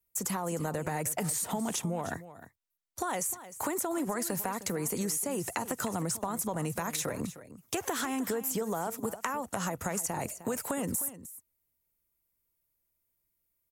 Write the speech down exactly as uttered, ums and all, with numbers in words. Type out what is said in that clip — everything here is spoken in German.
Italian leather bags, and so much more. Plus, Quince only works with factories that use safe, ethical, and responsible manufacturing. Get the high-end goods you'll love without the high price tag with Quince.